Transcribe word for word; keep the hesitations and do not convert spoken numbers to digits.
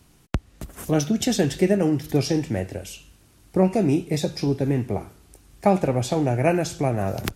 Les dutxes ens queden a uns dos-cents metres, però el camí és absolutament pla. Cal travessar una gran esplanada.